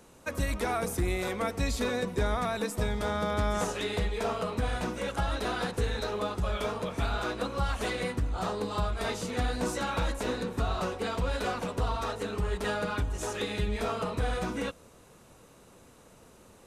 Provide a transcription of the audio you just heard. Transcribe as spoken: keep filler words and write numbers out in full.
قاسمة تشد الاستماع تسعين يوم في قناة الوقع وحان الرحيل الله مشيا ساعة الفرقة ولحظات الوداع تسعين يوم